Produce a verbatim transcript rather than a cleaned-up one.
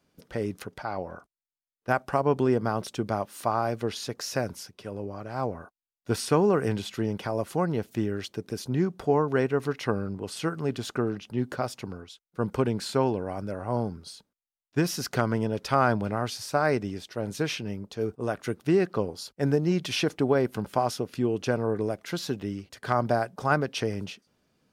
paid for power. That probably amounts to about five or six cents a kilowatt hour. The solar industry in California fears that this new poor rate of return will certainly discourage new customers from putting solar on their homes. This is coming in a time when our society is transitioning to electric vehicles, and the need to shift away from fossil fuel-generated electricity to combat climate change